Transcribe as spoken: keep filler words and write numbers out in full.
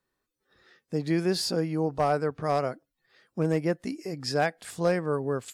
They do this so you will buy their product. When they get the exact flavor we're